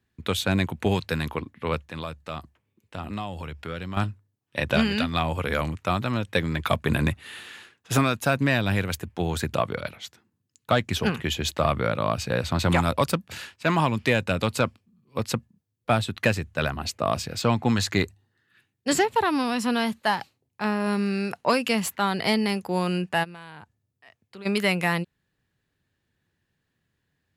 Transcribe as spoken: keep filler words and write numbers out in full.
Tuossa ennen kuin puhuttiin, niin kun ruvettiin laittaa tämä nauhuri pyörimään. Ei tämä mm-hmm. mitään nauhuri ole, mutta tämä on tämmöinen tekninen kapine. Niin sä sanoit, että sä et mielellä hirveästi puhu siitä avioerosta. Kaikki sut mm. kysyy sitä avioeroasiaa. Ja se on semmoinen, että sä, sen mä haluan tietää, että oot sä, oot sä päässyt käsittelemään sitä asiaa. Se on kumminkin... No sen verran mä voin sanoa, että äm, oikeastaan ennen kuin tämä tuli mitenkään